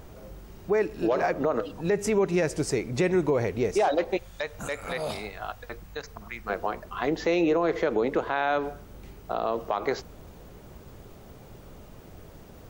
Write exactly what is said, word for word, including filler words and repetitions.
Well, what, I, no, no, no. let's see what he has to say. General, go ahead. Yes. Yeah, let me let let, let me uh, let me just complete my point. I'm saying, you know, if you're going to have uh, Pakistan